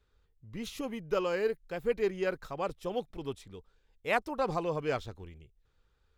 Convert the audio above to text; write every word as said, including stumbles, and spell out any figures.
বিশ্ববিদ্যালয়ের ক্যাফেটেরিয়ার খাবার চমকপ্রদ ছিল। এতটা ভালো হবে আশা করিনি!